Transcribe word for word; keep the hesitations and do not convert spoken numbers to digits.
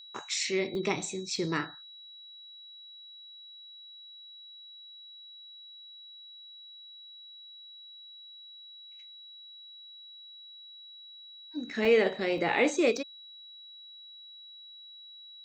吃，你感兴趣吗？嗯，可以的，可以的，而且这。